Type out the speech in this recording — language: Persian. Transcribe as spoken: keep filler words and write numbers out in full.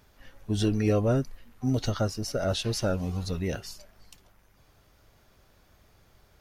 حضور می یابد، این متخصص ارشد سرمایه‌گذاری است.